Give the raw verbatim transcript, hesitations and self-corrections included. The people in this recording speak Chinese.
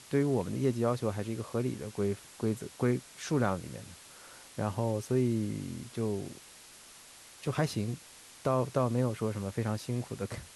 对于我们的业绩要求还是一个合理的规规则规数量里面的，然后所以就就还行，倒倒没有说什么非常辛苦的